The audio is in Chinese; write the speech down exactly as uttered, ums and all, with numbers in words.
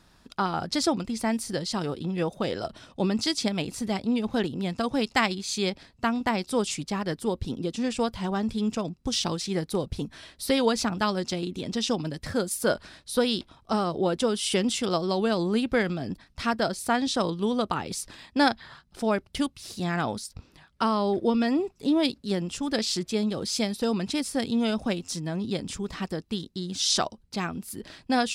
呃，这是我们第三次的校友音乐会了。我们之前每一次在音乐会里面都会带一些当代作曲家的作品，也就是说台湾听众不熟悉的作品，所以我想到了这一点，这是我们的特色。所以呃，我就选取了 Lowell Lieberman 他的三首 Lullabies。那 For two pianos。呃，我们因为演出的时间有限，所以我们这次的音乐会只能演出它的第一首这样子。那